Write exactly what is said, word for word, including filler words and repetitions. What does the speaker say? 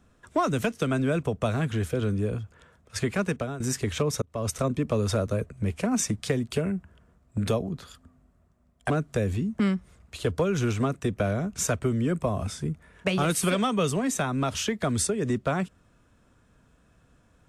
Moi, de fait, c'est un manuel pour parents que j'ai fait, Geneviève. Parce que quand tes parents disent quelque chose, ça te passe trente pieds par-dessus la tête. Mais quand c'est quelqu'un d'autre, de ta vie, mm. puis qu'il n'y a pas le jugement de tes parents, ça peut mieux passer. Ben, en as-tu vraiment besoin? Ça a marché comme ça. Il y a des parents qui